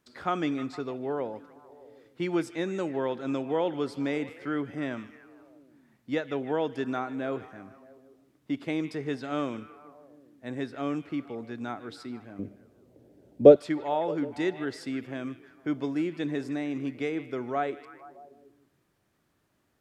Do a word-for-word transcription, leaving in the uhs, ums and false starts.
coming into the world. He was in the world, and the world was made through him. Yet the world did not know him. He came to his own, and his own people did not receive him. But to all who did receive him, who believed in his name, he gave the right